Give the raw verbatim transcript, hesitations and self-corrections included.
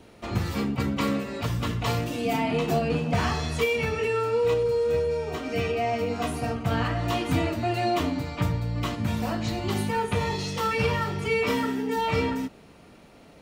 Я его и так терплю, да я его сама не терплю. Как же не сказать, что я тебя знаю?